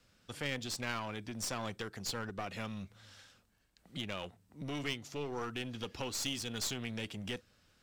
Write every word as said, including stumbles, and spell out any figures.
the fan just now, and it didn't sound like they're concerned about him, you know, moving forward into the postseason, assuming they can get